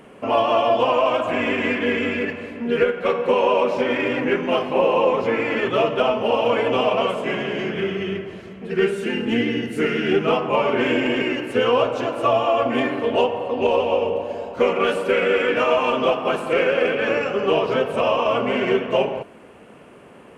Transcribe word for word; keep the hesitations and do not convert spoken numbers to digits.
Молотили, дека кожи мимо кожи, да домой носили. Две синицы на полице, отчицами хлоп-хлоп, Крастеля на постели, ножицами топ.